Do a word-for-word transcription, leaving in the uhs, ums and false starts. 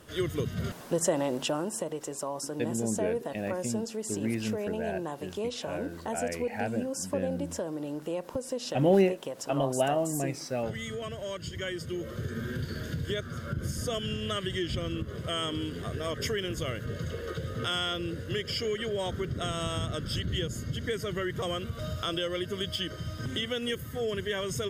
Lieutenant John said it is also necessary that persons receive training in navigation, as it would be useful in determining their position I'm only, if they get I'm lost allowing myself. We want to urge you guys to get some navigation um, uh, training, sorry, and make sure you walk with uh, a G P S. G P S are very common and they're relatively cheap. Even your phone, if you have a cell